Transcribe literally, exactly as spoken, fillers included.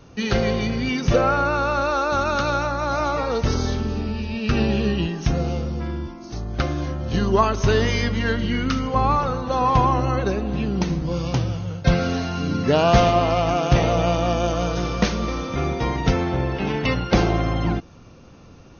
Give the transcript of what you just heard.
Jesus, Jesus, you are Savior, you are Lord, and you are God.